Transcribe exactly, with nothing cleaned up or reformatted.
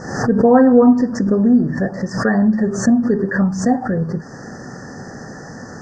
The boy wanted to believe that his friend had simply become separated.